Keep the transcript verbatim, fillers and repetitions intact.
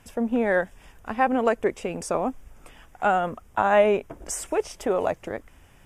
From here, I have an electric chainsaw. Um, I switched to electric